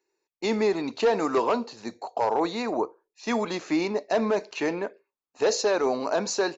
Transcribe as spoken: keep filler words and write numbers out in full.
Imiren kan ulɣent deg uqerruy-iw tiwlifin am wakken d asaru amsaltu.